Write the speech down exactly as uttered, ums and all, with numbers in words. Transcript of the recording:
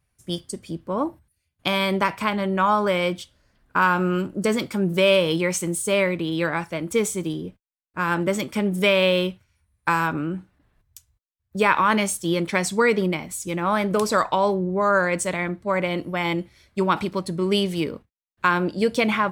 speak to people. And that kind of knowledge um, doesn't convey your sincerity, your authenticity, um, doesn't convey, um, yeah, honesty and trustworthiness, you know, and those are all words that are important when you want people to believe you. Um, you can have